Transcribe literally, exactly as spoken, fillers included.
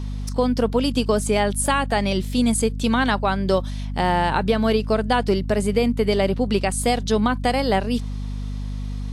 scontro politico si è alzata nel fine settimana quando eh, abbiamo ricordato il presidente della Repubblica Sergio Mattarella